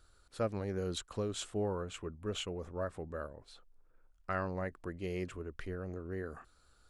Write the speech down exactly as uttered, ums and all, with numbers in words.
Suddenly those close forests would bristle with rifle barrels. Iron-like brigades would appear in the rear.